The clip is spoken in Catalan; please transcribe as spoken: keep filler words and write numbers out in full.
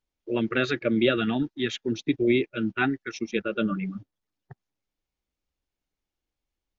L'empresa canvià de nom i es constituí en tant que societat anònima.